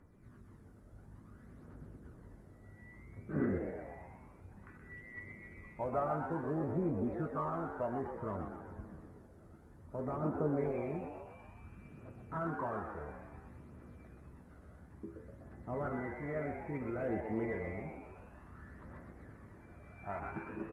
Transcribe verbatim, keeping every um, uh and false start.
पदांत रूही विषतान समिश्रम, पदांत में unconscious. Our materialistic life में